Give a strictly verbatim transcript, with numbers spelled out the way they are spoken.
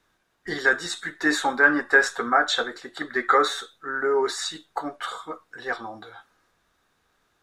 Il a disputé son dernier test match avec l'équipe d'Écosse le aussi contre l'Irlande.